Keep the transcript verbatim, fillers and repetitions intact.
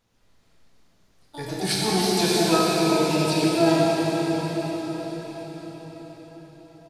Это ты что, Митя, сюда на телефон?